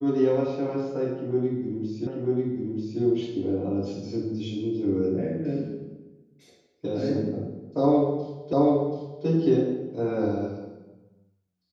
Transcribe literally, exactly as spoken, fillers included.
Böyle yavaş yavaş sanki böyle gülümsüyor, sanki böyle gülümsüyormuş gibi yani açılışını düşününce böyle Aynen. Aynen. gerçekten. Tamam, tamam. Peki, eee,